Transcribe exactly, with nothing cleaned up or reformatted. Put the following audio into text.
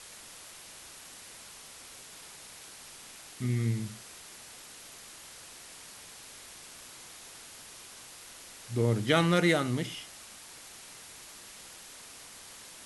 Hmm, doğru. Canları yanmış.